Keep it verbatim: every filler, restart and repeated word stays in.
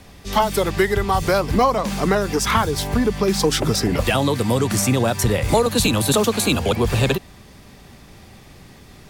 Pods that are bigger than my belly. Moto, America's hottest free-to-play social casino. Download the Moto Casino app today. Moto Casino is a social casino. Void where prohibited.